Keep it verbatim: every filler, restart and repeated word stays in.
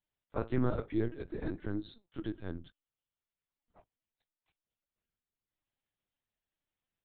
Fatima appeared at the entrance to the tent.